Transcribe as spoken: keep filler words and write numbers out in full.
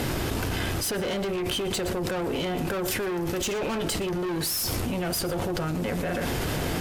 So the end of your Q-tip will go in, go through, but you don't want it to be loose, you know, so they'll hold on there better.